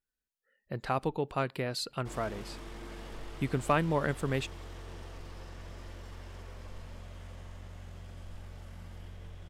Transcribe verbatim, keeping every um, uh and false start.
and topical podcasts on Fridays. You can find more information